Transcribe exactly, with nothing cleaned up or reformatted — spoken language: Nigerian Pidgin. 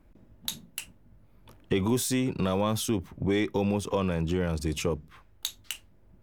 Egusi na one soup wey almost all Nigerians dey chop.